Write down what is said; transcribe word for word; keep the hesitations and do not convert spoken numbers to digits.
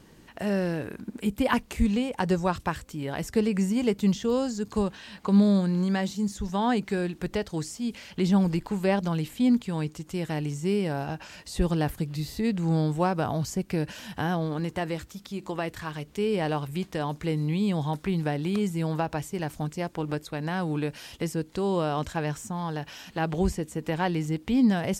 euh, été acculé à devoir partir? Est-ce que l'exil est une chose que, comme on imagine souvent et que peut-être aussi les gens ont découvert dans les films qui ont été réalisés euh, sur l'Afrique du Sud, où on voit, ben, on sait que hein, on est averti qu'on va être arrêté, alors vite en pleine nuit, on remplit une valise et on va passer la frontière pour le Botswana ou le, les autos euh, en traversant la, la brousse, et cetera, les épines. Est-ce